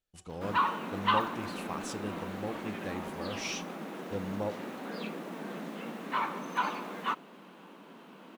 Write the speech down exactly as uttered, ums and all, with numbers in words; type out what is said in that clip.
of God, the multifaceted, the multi-diverse, the multi